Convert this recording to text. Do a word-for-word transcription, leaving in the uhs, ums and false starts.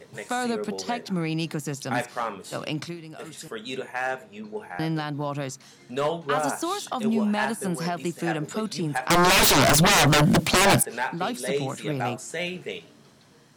further protect marine ecosystems. I promise so you. including ocean for you to have, you will have inland waters. No rush. As a source of it new medicines, healthy food and proteins, and also as well the, the planet's life support, really. Saving.